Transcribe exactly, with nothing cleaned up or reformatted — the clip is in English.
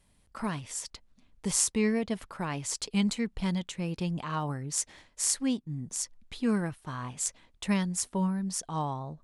Christ, the Spirit of Christ interpenetrating ours, sweetens, purifies, transforms all.